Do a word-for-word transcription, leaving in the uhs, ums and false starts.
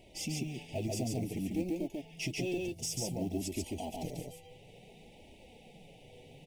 Си. Александр Филипенко читает свободовских авторов.